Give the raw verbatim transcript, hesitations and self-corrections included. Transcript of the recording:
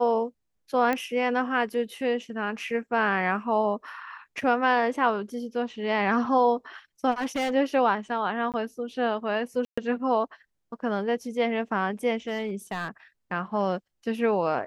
做完实验的话，就去食堂吃饭，然后吃完饭下午继续做实验，然后做完实验就是晚上，晚上回宿舍，回宿舍之后，我可能再去健身房健身一下，然后就是我